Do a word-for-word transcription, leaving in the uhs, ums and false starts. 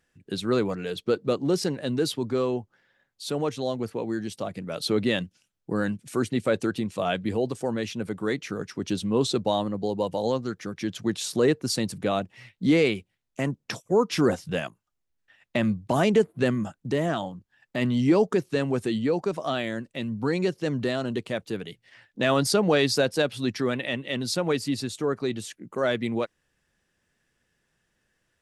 is really what it is. But, but listen, and this will go so much along with what we were just talking about. So again, we're in First Nephi thirteen five. Behold the formation of a great church, which is most abominable above all other churches, which slayeth the saints of God, yea, and tortureth them, and bindeth them down, and yoketh them with a yoke of iron, and bringeth them down into captivity. Now, in some ways, that's absolutely true. And, and, and in some ways, he's historically describing what